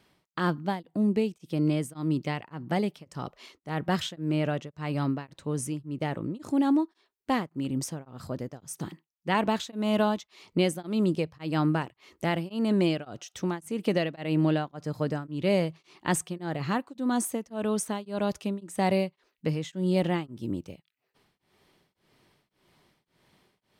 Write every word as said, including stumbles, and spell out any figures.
اول اون بیتی که نظامی در اول کتاب در بخش معراج پیامبر توضیح میده رو میخونم و بعد میریم سراغ خود داستان. در بخش معراج نظامی میگه پیامبر در حین معراج تو مسیر که داره برای ملاقات خدا میره، از کنار هر کدوم از ستاره و سیارات که میگذره بهشون یه رنگی میده.